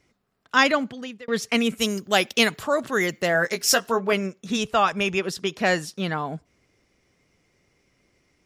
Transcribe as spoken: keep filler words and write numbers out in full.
I don't believe there was anything like inappropriate there, except for when he thought maybe it was because, you know,